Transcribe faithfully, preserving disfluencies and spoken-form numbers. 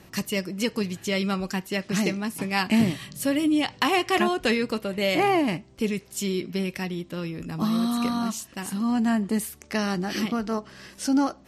活躍、ジョコビッチは今も活躍してますが、はいええ、それにあやかろうということで、ええ、テルッチベーカリーという名前をつけました。そうなんですか。なるほど、はい、その